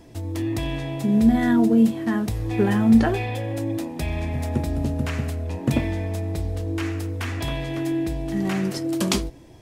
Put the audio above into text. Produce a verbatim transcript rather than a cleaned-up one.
Now we have flounder. And